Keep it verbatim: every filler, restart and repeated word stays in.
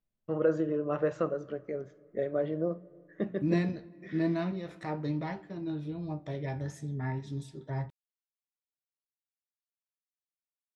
Um brasileiro, uma versão das branquelas. Já imaginou? Né, né não ia ficar bem bacana, viu? Uma pegada assim mais no sotaque